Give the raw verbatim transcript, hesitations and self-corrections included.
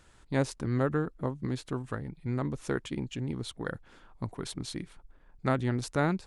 Yes, the murder of Mister Vrain in number thirteen Geneva Square on Christmas Eve. Now do you understand?